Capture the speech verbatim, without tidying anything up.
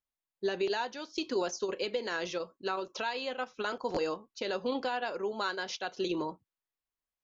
La vilaĝo situas sur ebenaĵo, laŭ traira flankovojo, ĉe la hungara-rumana ŝtatlimo.